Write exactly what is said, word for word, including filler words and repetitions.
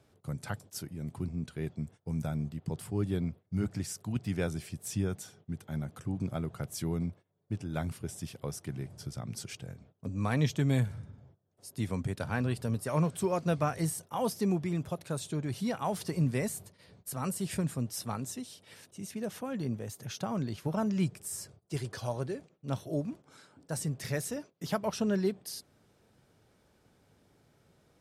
Kontakt zu ihren Kunden treten, um dann die Portfolien möglichst gut diversifiziert mit einer klugen Allokation mittellangfristig ausgelegt zusammenzustellen. Und meine Stimme, Steve und Peter Heinrich, damit sie auch noch zuordnerbar ist, aus dem mobilen Podcast-Studio hier auf der Invest zwanzig fünfundzwanzig. Sie ist wieder voll, die Invest. Erstaunlich. Woran liegt's? Die Rekorde nach oben, das Interesse. Ich habe auch schon erlebt,